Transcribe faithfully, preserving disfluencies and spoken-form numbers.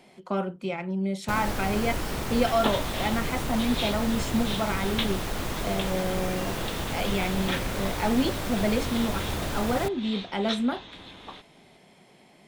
قرض يعني مش عارفة هي هي آراء، أنا حاسة إن أنت لو مش مُجبَر عليه آآ أ يعني أ أوي، فبلاش منّه أحسن، أولًا بيبقى لازمك